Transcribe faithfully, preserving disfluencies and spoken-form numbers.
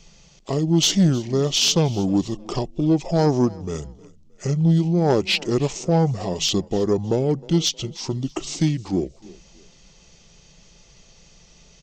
I was here last summer with a couple of Harvard men, and we lodged at a farmhouse about a mile distant from the cathedral.